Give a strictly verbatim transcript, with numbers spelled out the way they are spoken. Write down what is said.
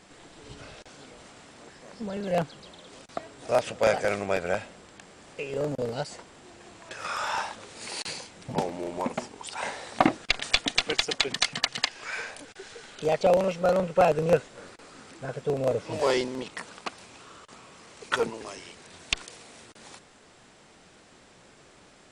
Nu mai vrea. Lasă-o pe aia care nu mai vrea. Eu nu las. Omul mă frumos. Sper să plângi. Ia cea unul și mai luăm după aia din el. Dacă te omoară frumos. Nu mai e nimic. Că nu mai e.